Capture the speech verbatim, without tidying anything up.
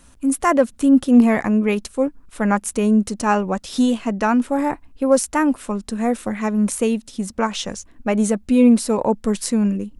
Instead of thinking her ungrateful for not staying to tell what he had done for her, he was thankful to her for having saved his blushes by disappearing so opportunely.